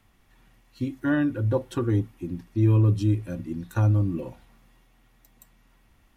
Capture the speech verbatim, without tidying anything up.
He earned a doctorate in theology and in canon law.